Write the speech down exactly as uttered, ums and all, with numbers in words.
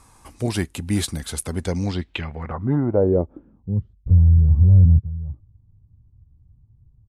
musiikkibisneksestä, miten musiikkia voidaan myydä ja ostaa ja lainata ja